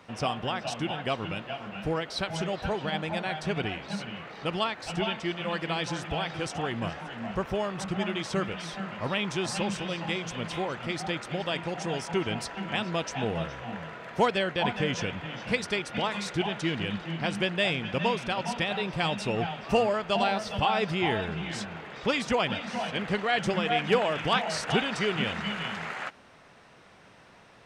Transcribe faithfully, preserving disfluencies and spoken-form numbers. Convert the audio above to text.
On Black student government for exceptional programming and activities. The Black Student Union organizes Black History Month, performs community service, arranges social engagements for K-State's multicultural students, and much more. For their dedication, K-State's Black Student Union has been named the most outstanding council four of the last five years. Please join us in congratulating your Black Student Union.